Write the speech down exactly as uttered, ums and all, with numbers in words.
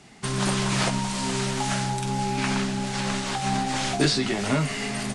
This again, huh?